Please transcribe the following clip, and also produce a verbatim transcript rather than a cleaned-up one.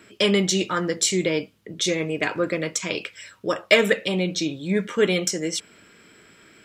energy on the two-day journey that we're going to take. Whatever energy you put into this